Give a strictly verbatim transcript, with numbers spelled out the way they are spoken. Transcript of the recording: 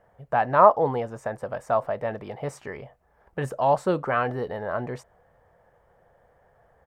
that not only has a sense of a self-identity in history, but is also grounded in an understanding